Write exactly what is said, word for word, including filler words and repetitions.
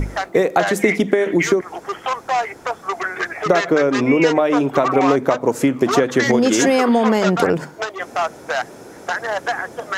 E, aceste echipe ușor... Dacă nu ne mai încadrăm noi ca profil pe ceea ce vor ei... Nici nu e momentul.